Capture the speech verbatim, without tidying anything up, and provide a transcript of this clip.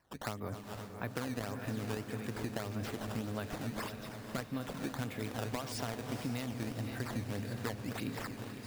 Chicago, I burned out in the wake of the two thousand sixteen election. Like much of the country, I lost sight of the humanity and personhood of refugees.